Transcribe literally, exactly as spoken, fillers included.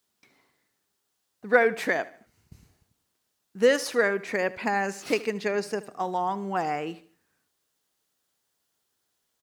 The road trip. This road trip has taken Joseph a long way